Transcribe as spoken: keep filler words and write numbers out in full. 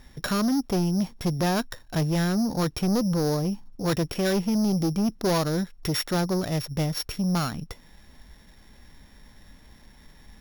A common thing to duck a young or timid boy, or to carry him into deep water to struggle as best he might.